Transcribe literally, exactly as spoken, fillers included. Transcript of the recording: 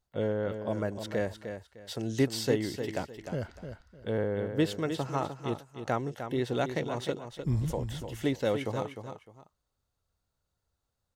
øh, og man skal sådan lidt seriøst i gang. Ja, ja. Øh, hvis man så har et gammelt D S L R-kamera selv, mm-hmm. i forhold til de fleste af os jo har,